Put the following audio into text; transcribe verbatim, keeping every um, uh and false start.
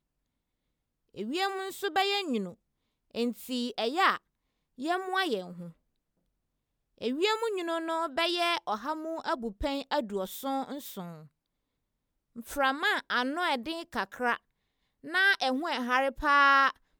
Ewiem nso bɛyɛ nwunu, enti ɛyɛ a yɛmmoa yɛn ho. Ewiem nwunu no bɛyɛ ɔha mu abupɛn aduɔson nson. Mframa a ano yɛ den kakra na ɛho yɛ hare pa ara